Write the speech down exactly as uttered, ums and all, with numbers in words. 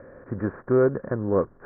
She just stood and looked.